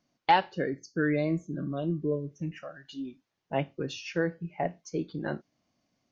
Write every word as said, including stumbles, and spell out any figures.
After experiencing a mind-blowing sexual orgy, Mike was sure he had taken an